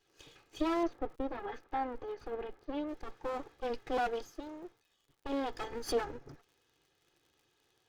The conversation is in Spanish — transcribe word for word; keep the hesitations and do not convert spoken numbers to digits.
Se ha discutido bastante sobre quién tocó el clavecín en la canción.